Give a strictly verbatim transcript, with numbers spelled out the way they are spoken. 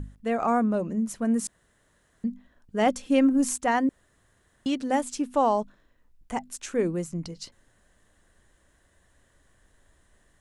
There are moments when the let him who stands heed lest he fall. That's true, isn't it?